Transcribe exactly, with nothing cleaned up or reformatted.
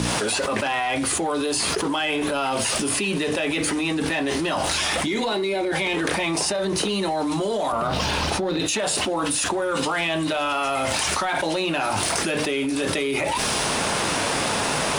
a bag for this for my uh, the feed that I get from the independent mill. You, on the other hand, are paying seventeen or more for the Chessboard Square brand uh, Crapolina that they that they